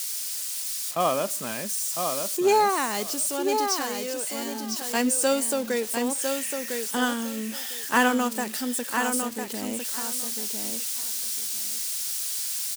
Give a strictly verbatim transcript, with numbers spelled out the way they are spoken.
Oh, that's nice. Oh, that's Yeah, I nice. just wanted to Yeah, tell I you, just wanted to and tell I'm you, so, so and grateful. I'm so, so grateful. Um, I don't know if that Um, comes I don't across know if every that comes day. across every day.